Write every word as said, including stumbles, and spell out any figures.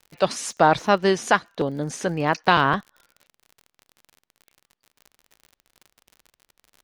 dosbarth a ddydd Sadwrn yn syniad da.